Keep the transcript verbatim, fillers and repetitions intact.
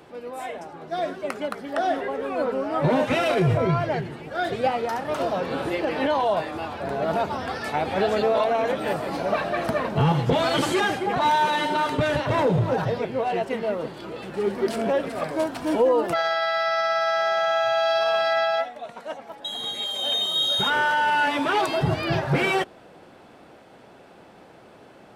Iya, ya, no. Apa dia maniwala rin? A ball shot by number two. Ay, maniwala din daw. Oh. Time out.